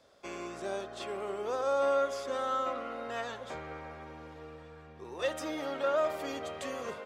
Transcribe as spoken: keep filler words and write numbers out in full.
That your awesomeness, waiting you love it to do.